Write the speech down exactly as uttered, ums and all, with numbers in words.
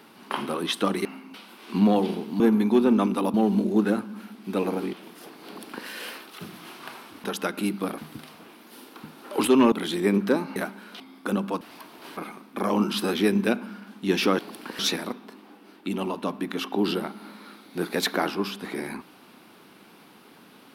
de la història, molt benvinguda en nom de la molt moguda de la revista. Està aquí per... Us dono la presidenta, ja, que no pot per raons d'agenda, i això és cert, i no la tòpica excusa d'aquests casos de que